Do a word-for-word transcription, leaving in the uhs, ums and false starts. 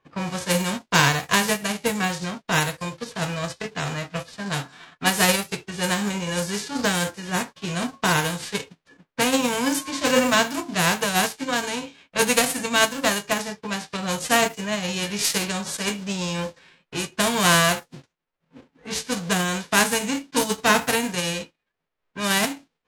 como vocês não param. A gente da enfermagem não para, como tu sabe, no hospital, né, profissional. Mas aí eu fico dizendo às meninas, os estudantes aqui não param. Tem uns que chegam de madrugada, eu acho que não é nem... Eu digo assim de madrugada, porque a gente começa por sete, né, e eles chegam cedinho e estão lá estudando, fazem de tudo para aprender, não é?